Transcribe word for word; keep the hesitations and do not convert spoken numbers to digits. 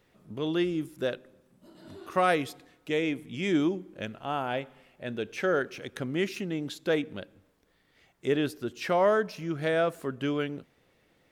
believe that Christ gave you and I and the church a commissioning statement. It is the charge you have for doing